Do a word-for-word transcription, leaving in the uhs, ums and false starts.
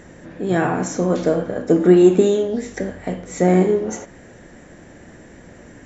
ya so the the the gradings the exams